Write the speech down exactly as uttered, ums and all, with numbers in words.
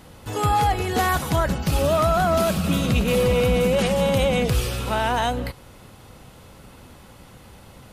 Ôi là con phố thì hoàng